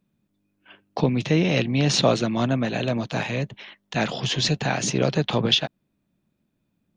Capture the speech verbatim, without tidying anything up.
کمیته علمی سازمان ملل متحد در خصوص تأثیرات تابش